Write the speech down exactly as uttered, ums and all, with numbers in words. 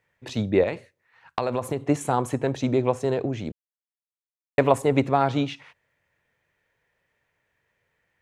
příběh, ale vlastně ty sám si ten příběh vlastně neužíváš. Vlastně vytváříš